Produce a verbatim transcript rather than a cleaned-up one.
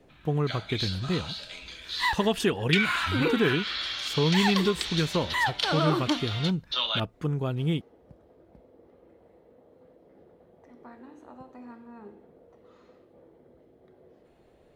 뽕을 받게 되는데요. 턱없이 어린 아이들을 성인인 듯 속여서 작품을 받게 하는 나쁜 관행이